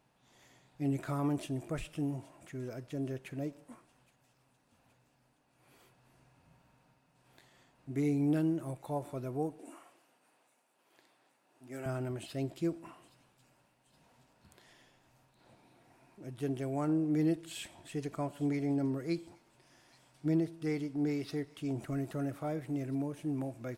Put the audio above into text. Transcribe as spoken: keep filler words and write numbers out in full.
Any comments and questions to the agenda tonight? Being none, I'll call for the vote. Unanimous, thank you. Agenda one, minutes, City Council meeting number eight. Minutes dated May thirteenth, twenty twenty-five. Need a motion moved by